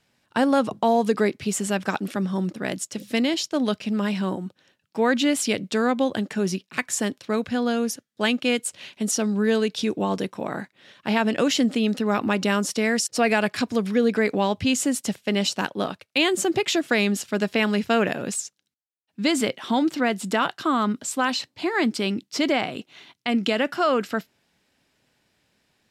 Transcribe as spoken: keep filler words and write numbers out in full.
I love all the great pieces I've gotten from Home Threads to finish the look in my home. Gorgeous yet durable and cozy accent throw pillows, blankets, and some really cute wall decor. I have an ocean theme throughout my downstairs, so I got a couple of really great wall pieces to finish that look, and some picture frames for the family photos. Visit homethreads.com slash parenting today and get a code for